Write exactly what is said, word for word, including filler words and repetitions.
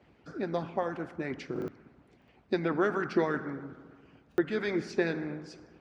in the heart of nature, in the River Jordan, forgiving sins